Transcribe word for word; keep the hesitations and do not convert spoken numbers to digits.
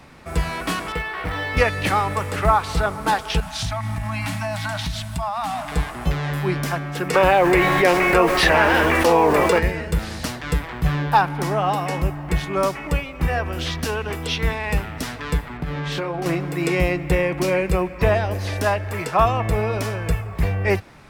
You come across a match and suddenly there's a spark. We had to marry young, no time for romance. After all, it was love, we never stood a chance. So in the end there were no doubts that we harbored. It